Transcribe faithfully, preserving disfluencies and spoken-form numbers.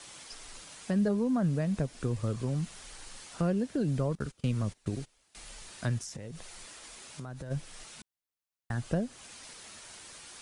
When the woman went up to her room, her little daughter came up too and said, "Mother, apple?"